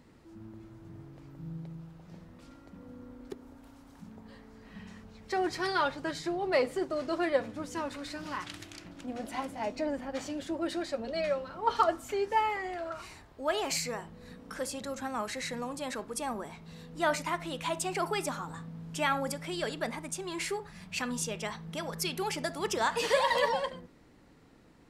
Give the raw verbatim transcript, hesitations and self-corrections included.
周川老师的书，我每次读都会忍不住笑出声来。你们猜猜这次他的新书会说什么内容啊？我好期待啊！我也是，可惜周川老师神龙见首不见尾。要是他可以开签售会就好了，这样我就可以有一本他的签名书，上面写着“给我最忠实的读者”。